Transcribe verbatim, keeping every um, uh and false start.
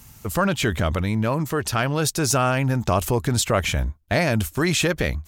The furniture company known for timeless design and thoughtful construction, and free shipping,